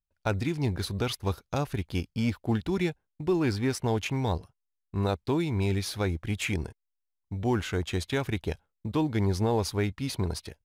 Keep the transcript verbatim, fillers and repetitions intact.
О древних государствах Африки и их культуре было известно очень мало. На то имелись свои причины. Большая часть Африки долго не знала своей письменности,